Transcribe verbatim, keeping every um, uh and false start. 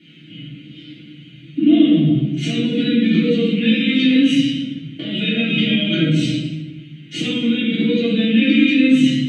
No, some of them because of negligence of the Georgians. Some of them because of the negligence